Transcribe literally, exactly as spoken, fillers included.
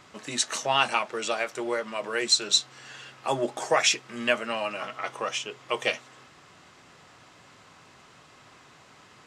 with these clodhoppers I have to wear my braces, I will crush it and never know I crushed it. Okay.